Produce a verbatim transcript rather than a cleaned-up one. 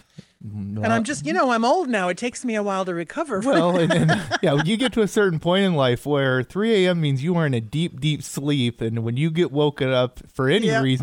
Well, and I'm just, you know, I'm old now. It takes me a while to recover. Well, and, and yeah, you get to a certain point in life where three a.m. means you are in a deep, deep sleep. And when you get woken up for any yeah. reason